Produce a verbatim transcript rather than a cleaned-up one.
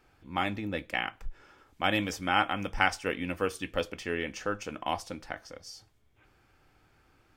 Minding the Gap. My name is Matt. I'm the pastor at University Presbyterian Church in Austin, Texas.